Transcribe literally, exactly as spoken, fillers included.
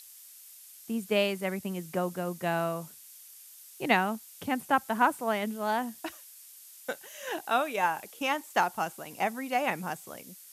These days, everything is go, go, go. You know, can't stop the hustle, Angela. Oh, yeah. Can't stop hustling. Every day I'm hustling.